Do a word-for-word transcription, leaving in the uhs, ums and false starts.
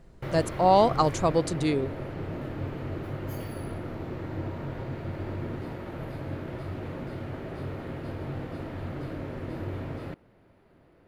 That's all I'll trouble to do.